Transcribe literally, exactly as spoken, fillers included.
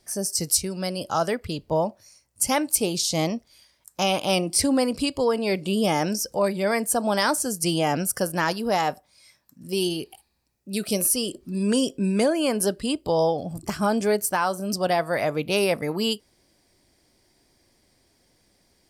access to too many other people, temptation, and, and too many people in your D Ms, or you're in someone else's D Ms, because now you have the, you can see meet millions of people, hundreds, thousands, whatever, every day, every week.